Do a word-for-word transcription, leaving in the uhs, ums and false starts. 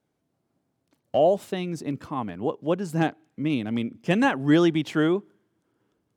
All things in common. What, what does that mean? I mean, can that really be true?